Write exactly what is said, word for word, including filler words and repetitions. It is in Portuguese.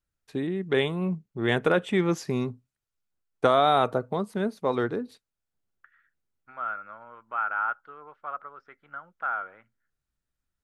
Sim, bem, bem atrativo, assim. Tá, tá quantos mesmo o valor desse? Mano, no barato eu vou falar pra você que não tá, velho.